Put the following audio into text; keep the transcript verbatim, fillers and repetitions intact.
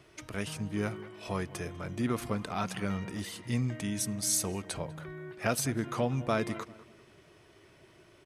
sprechen wir heute, mein lieber Freund Adrian und ich, in diesem Soul Talk. Herzlich willkommen bei die